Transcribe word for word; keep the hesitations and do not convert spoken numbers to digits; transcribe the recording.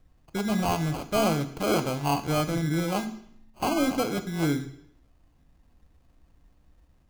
Even on the start of terrible hot weather in Europe, how is it with you?